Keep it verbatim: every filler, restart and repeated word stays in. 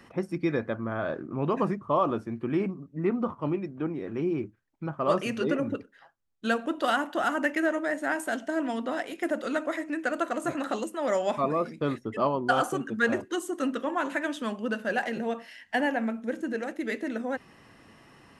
تحس كده. طب ما الموضوع بسيط خالص، انتوا ليه ليه مضخمين الدنيا ليه؟ احنا خلاص وإيه قلت له زهقنا. كنت، لو كنت قعدتوا قاعدة كده ربع ساعة سألتها الموضوع إيه كانت هتقول لك واحد اتنين تلاتة خلاص إحنا خلصنا وروحنا خلاص يعني. خلصت، اه أنت والله أصلا خلصت فعلا. بنيت قصة انتقام على حاجة مش موجودة. فلا اللي هو أنا لما كبرت دلوقتي بقيت اللي هو